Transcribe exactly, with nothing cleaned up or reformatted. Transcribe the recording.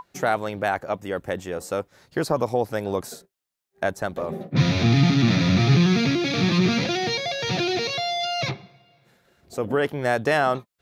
traveling back up the arpeggio. So here's how the whole thing looks at tempo. So breaking that down,